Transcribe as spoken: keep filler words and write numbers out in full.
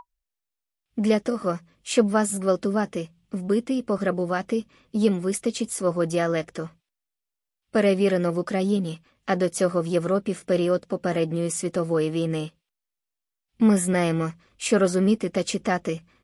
Для того, щоб вас зґвалтувати, вбити і пограбувати, їм вистачить свого діалекту. Перевірено в Україні, а до цього в Європі в період попередньої світової війни. Ми знаємо, що розуміти та читати